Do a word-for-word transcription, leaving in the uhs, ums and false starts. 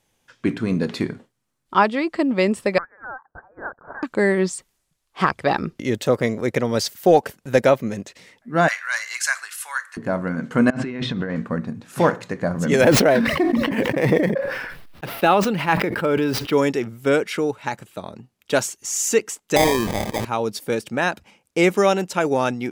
between the two. Audrey convinced the hackers hack them. You're talking, we can almost fork the government. Right, right, exactly. Fork the government. Pronunciation, very important. Fork the government. Yeah, that's right. A thousand hacker coders joined a virtual hackathon. Just six days after Howard's first map, everyone in Taiwan knew